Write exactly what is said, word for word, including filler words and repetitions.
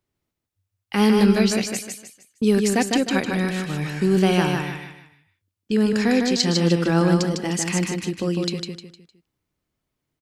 And number six, you accept your partner for who they are. You encourage each other to grow into the best kinds of people you do.